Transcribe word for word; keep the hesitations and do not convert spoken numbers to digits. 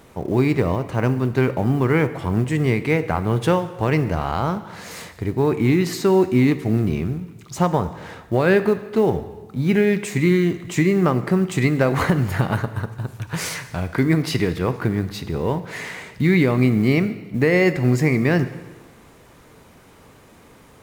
오히려 다른 분들 업무를 광준이에게 나눠줘 버린다. 그리고 일소일복님 사 번 월급도 일을 줄일, 줄인 만큼 줄인다고 한다. 아, 금융치료죠. 금융치료. 유영희님 내 동생이면